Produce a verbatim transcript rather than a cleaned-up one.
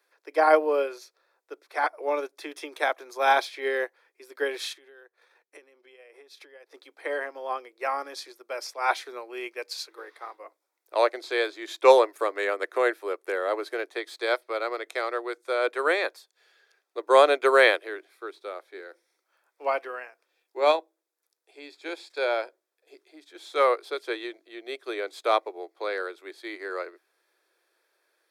The guy was the cap, one of the two team captains last year. He's the greatest shooter in N B A history. I think you pair him along with Giannis, who's the best slasher in the league. That's just a great combo. All I can say is you stole him from me on the coin flip there. I was going to take Steph, but I'm going to counter with uh, Durant. LeBron and Durant here first off here. Why Durant? Well, he's just uh, he, he's just so such a un- uniquely unstoppable player as we see here. I,